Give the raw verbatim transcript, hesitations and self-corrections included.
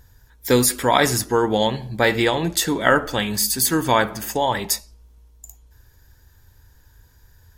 Those prizes were won by the only two airplanes to survive the flight.